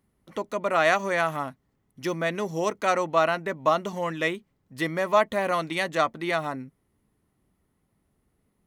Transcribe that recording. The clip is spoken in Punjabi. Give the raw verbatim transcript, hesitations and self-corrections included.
ਤੋਂ ਘਬਰਾਇਆ ਹੋਇਆ ਹਾਂ ਜੋ ਮੈਨੂੰ ਹੋਰ ਕਾਰੋਬਾਰਾਂ ਦੇ ਬੰਦ ਹੋਣ ਲਈ ਜ਼ਿੰਮੇਵਾਰ ਠਹਿਰਾਉਂਦੀਆਂ ਜਾਪਦੀਆਂ ਹਨ।